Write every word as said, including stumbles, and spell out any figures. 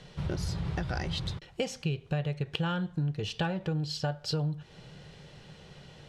erreicht. Es geht bei der geplanten Gestaltungssatzung